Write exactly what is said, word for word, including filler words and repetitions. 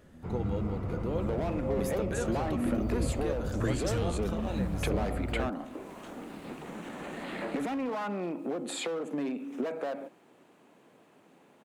מקור מאוד מאוד גדול, מסתבר שאותו פיתותי השקיע בחברה שלנו בחרה להם. To life eternal. If anyone would serve me, let that